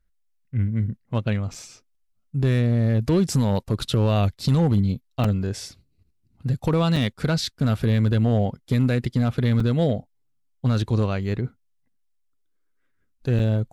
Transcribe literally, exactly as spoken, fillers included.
うんうん、わかります。で、ドイツの特徴は機能美にあるんです。で、これはね、クラシックなフレームでも、現代的なフレームでも、同じことが言える。で、